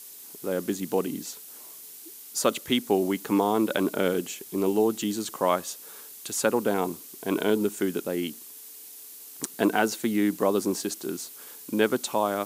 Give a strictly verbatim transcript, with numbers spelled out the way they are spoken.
They are busybodies. Such people we command and urge in the Lord Jesus Christ to settle down and earn the food that they eat. And as for you, brothers and sisters, never tire